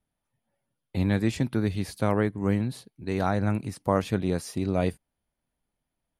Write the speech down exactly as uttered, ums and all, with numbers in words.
In addition to the historic ruins, the island is partially a sea life.